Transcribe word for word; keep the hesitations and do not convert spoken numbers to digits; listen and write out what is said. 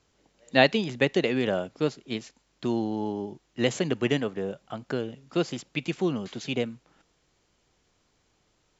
ya I think it's better that way lah because it's to lessen the burden of the uncle because it's pitiful you know to see them